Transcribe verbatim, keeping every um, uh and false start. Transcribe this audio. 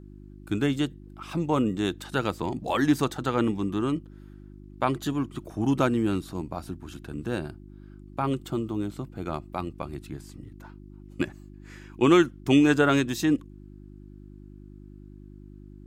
근데 이제 한번 이제 찾아가서 멀리서 찾아가는 분들은 빵집을 고루 다니면서 맛을 보실 텐데 빵천동에서 배가 빵빵해지겠습니다. 네. 오늘 동네 자랑해 주신